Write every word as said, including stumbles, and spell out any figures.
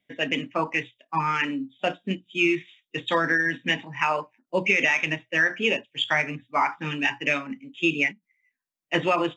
I've been focused on substance use disorders, mental health, opioid agonist therapy, that's prescribing Suboxone, methadone, and Tedian, as well as